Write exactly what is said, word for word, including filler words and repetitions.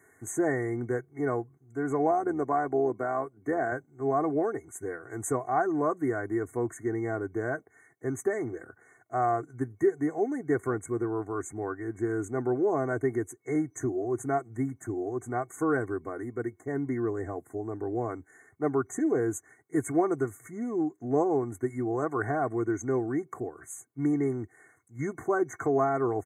saying that, you know, there's a lot in the Bible about debt, a lot of warnings there. And so I love the idea of folks getting out of debt and staying there. Uh, the di- the only difference with a reverse mortgage is, number one, I think it's a tool. It's not the tool. It's not for everybody, but it can be really helpful, number one. Number two is, it's one of the few loans that you will ever have where there's no recourse, meaning you pledge collateral